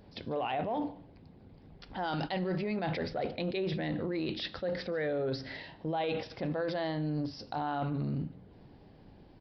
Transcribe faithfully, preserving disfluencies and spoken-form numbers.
reliable. Um, and reviewing metrics like engagement, reach, click-throughs, likes, conversions, um,